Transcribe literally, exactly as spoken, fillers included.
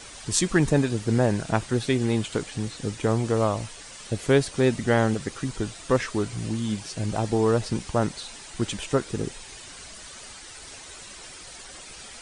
The superintendent of the men, after receiving the instructions of Joam Garral, had first cleared the ground of the creepers, brushwood, weeds, and arborescent plants which obstructed it.